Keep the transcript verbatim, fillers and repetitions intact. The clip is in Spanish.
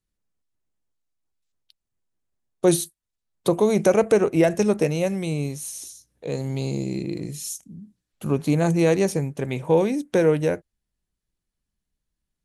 Pues toco guitarra, pero y antes lo tenía en mis, en mis rutinas diarias entre mis hobbies, pero ya